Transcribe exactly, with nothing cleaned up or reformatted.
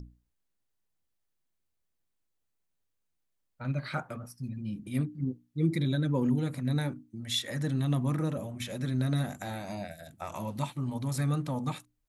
عندك حق، بس يعني يمكن يمكن اللي انا بقوله لك ان انا مش قادر ان انا ابرر، او مش قادر ان انا أ- أ- اوضح له الموضوع زي ما انت وضحت.